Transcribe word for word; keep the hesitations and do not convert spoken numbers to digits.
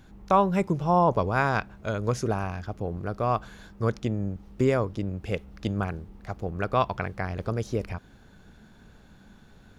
ต้องให้คุณพ่อแบบว่าเอ่องดสุราครับผมแล้วก็งดกินเปรี้ยวกินเผ็ดกินมันครับผมแล้วก็ออกกำลังกายแล้วก็ไม่เครียดครับ